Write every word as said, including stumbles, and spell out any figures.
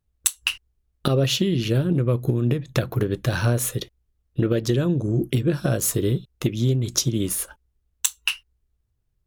Abashaija nibakunda ebitakuri bitahaasire. Nibagira ngu ebihaasire tibyine kiriisa.